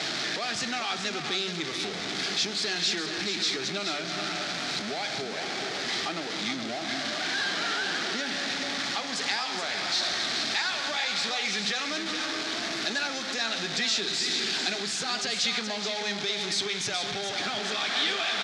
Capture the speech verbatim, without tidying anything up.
Well, I said, no, I've never been here before. She looks down and she repeats. She goes, no, no, white boy, I know what you want. Yeah, I was outraged. Outraged, ladies and gentlemen. And then I looked down at the dishes, and it was satay chicken, Mongolian beef, and sweet and sour pork. And I was like, you have